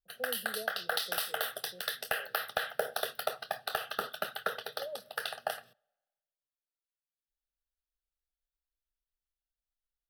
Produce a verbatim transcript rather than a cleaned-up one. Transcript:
Before we do that, I'm going to take this.